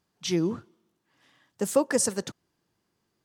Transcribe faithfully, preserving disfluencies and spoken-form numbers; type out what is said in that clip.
Jew. The focus of the